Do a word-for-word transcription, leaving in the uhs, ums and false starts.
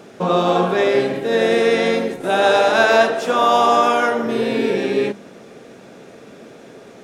Loving things that charm me.